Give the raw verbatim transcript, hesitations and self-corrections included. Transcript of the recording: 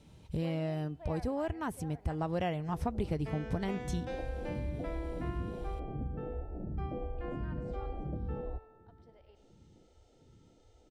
E poi torna, si mette a lavorare in una fabbrica di componenti